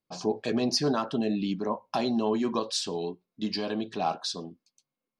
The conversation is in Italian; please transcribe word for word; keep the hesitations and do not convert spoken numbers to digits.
È menzionato nel libro "I Know You Got Soul" di Jeremy Clarkson.